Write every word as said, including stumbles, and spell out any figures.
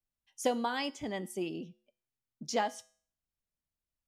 So my tendency, just